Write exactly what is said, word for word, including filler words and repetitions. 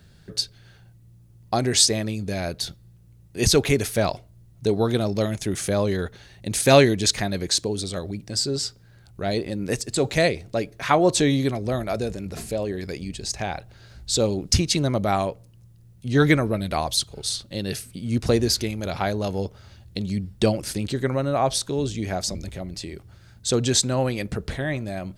Understanding that it's okay to fail, that we're going to learn through failure, and failure just kind of exposes our weaknesses, right? And it's it's okay. Like, how else are you going to learn other than the failure that you just had? So teaching them about, you're going to run into obstacles. And if you play this game at a high level and you don't think you're going to run into obstacles, you have something coming to you. So just knowing and preparing them